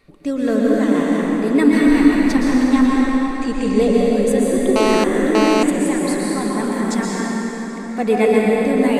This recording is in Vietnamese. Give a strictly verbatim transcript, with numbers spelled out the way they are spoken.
Mục tiêu lớn là đến năm hai nghìn không trăm hai mươi lăm thì tỷ lệ người dân hút thuốc lá sẽ giảm xuống còn năm phần trăm. Và để đạt được mục tiêu này